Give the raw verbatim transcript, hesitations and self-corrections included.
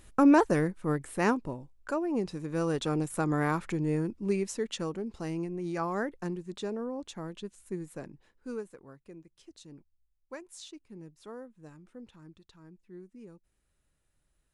A mother, for example, going into the village on a summer afternoon, leaves her children playing in the yard under the general charge of Susan, who is at work in the kitchen, whence she can observe them from time to time through the open